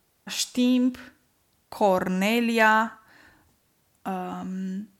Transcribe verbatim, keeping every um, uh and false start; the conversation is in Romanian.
timp, Cornelia um,